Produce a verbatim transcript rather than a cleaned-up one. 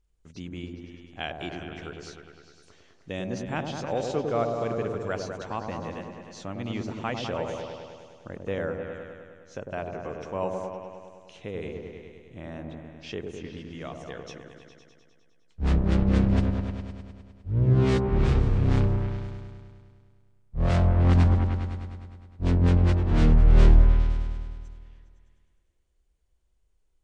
of dB at eight hundred hertz. Then this patch has also got quite a bit of aggressive top end in it, so I'm going to use a high shelf right there, set that at about twelve K, and shave a few dB off there too.